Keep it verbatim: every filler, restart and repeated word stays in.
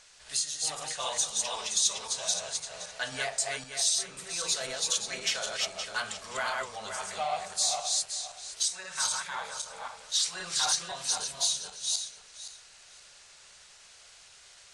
This is difficult technology sort, and yet a Slim feels able to reach over and grab one of the cards. Slim has power. Slim has confidence.